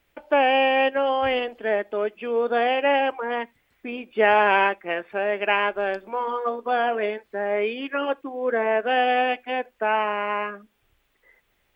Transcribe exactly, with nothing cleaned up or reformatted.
Però entre tots judarem a pitjar, que Sagrada és molt valenta i no atura de cantar.